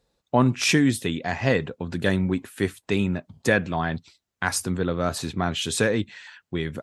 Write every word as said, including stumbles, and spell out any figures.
On Tuesday, ahead of the game week fifteen deadline, Aston Villa versus Manchester City, with